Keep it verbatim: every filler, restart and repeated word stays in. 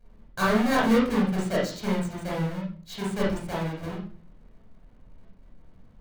I'm not looking for such chances, Anne, she said decidedly.